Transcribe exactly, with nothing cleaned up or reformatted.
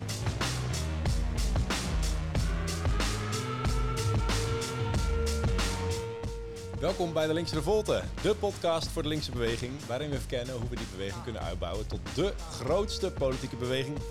Welkom bij de Linkse Revolte, de podcast voor de linkse beweging, waarin we verkennen hoe we die beweging kunnen uitbouwen tot de grootste politieke beweging